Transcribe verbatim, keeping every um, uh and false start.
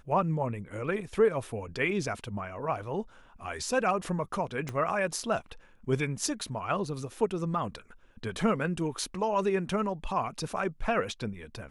One morning early, three or four days after my arrival, I set out from a cottage where I had slept, within six miles of the foot of the mountain, determined to explore the internal parts if I perished in the attempt.